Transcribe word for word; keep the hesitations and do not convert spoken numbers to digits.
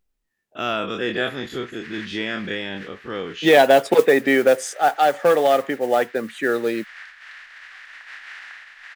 Uh, but they definitely took the, the jam band approach. Yeah, that's what they do. That's I, I've heard a lot of people like them purely